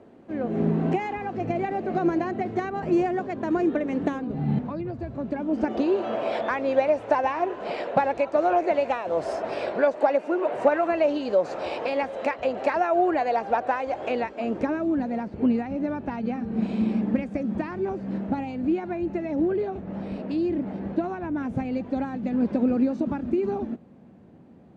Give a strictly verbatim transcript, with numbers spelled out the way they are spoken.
¿Qué era lo que quería nuestro comandante El Chavo? Y es lo que estamos implementando. Hoy nos encontramos aquí a nivel estatal para que todos los delegados, los cuales fuimos, fueron elegidos en, las, en cada una de las batallas, en, la, en cada una de las unidades de batalla, presentarlos para el día veinte de julio, ir toda la masa electoral de nuestro glorioso partido